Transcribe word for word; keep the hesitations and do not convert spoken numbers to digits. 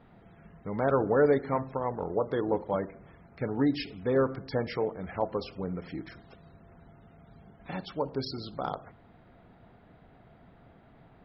no matter where they come from or what they look like, can reach their potential and help us win the future. That's what this is about.